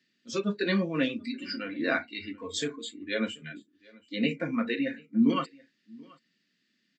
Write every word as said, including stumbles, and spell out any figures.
Nosotros tenemos una institucionalidad, que es el Consejo de Seguridad Nacional, que en estas materias no